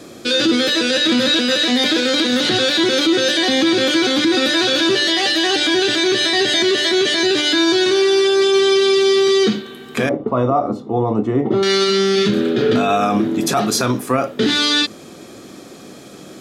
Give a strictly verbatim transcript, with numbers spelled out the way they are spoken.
Okay, play that, it's all on the G. Um, you tap the seventh fret.